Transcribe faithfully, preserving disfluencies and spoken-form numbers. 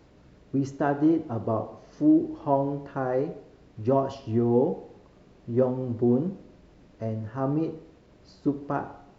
we studied about Foo Hong Tatt George Yeo Yong Boon and Hamid Supaat